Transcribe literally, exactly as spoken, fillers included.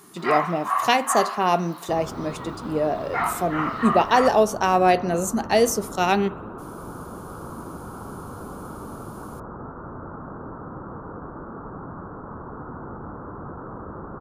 Möchtet ihr auch mehr Freizeit haben? Vielleicht möchtet ihr von überall aus arbeiten? Das sind alles so Fragen,